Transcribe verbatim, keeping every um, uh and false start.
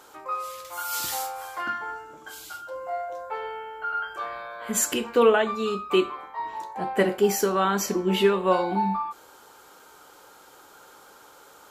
Hezky to ladí, ty, ta trkysová s růžovou.